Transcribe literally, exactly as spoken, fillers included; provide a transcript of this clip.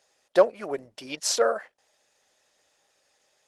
Don't you indeed, sir?